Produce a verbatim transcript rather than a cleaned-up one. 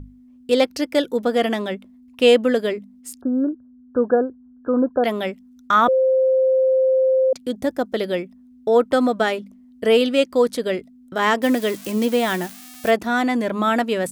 Electrical ഉപകരണങ്ങൾ, കേബിളുകൾ, steel, തുകൽ, തുണിത്തരങ്ങൾ, ആഭരണങ്ങൾ, യുദ്ധക്കപ്പലുകൾ, ഓട്ടോമൊബൈൽ, റെയിൽവേ കോച്ചുകൾ, വാഗണുകൾ എന്നിവയാണ് പ്രധാന നിർമ്മാണ വ്യവസായങ്ങൾ.